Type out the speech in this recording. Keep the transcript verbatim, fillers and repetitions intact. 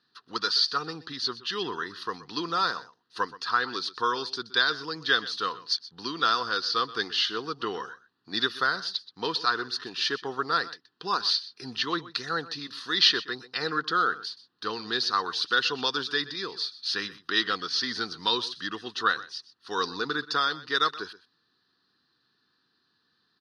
with a stunning piece of jewelry from Blue Nile. From timeless pearls to dazzling gemstones, Blue Nile has something she'll adore. Need it fast? Most items can ship overnight. Plus, enjoy guaranteed free shipping and returns. Don't miss our special Mother's Day deals. Save big on the season's most beautiful trends. For a limited time, get up to